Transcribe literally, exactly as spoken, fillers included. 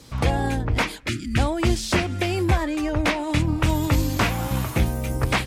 You know you should be minding your own.